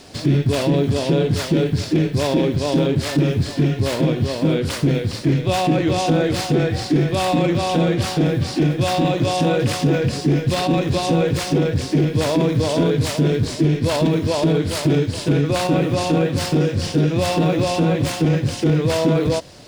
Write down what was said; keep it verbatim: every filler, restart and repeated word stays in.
Vay vay vay vay vay vay vay